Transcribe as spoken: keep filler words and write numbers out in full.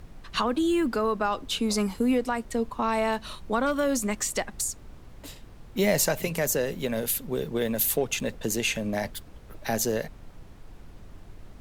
How do you go about choosing who you'd like to acquire? What are those next steps? Yes, I think as a, you know, we're, we're in a fortunate position that as a